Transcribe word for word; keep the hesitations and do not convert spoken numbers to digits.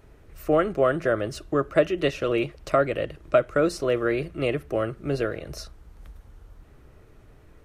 Foreign-born Germans were prejudicially targeted by pro-slavery native-born Missourians.